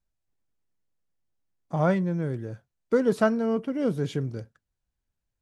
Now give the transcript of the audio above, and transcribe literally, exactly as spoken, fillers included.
Aynen öyle. Böyle senden oturuyoruz ya şimdi.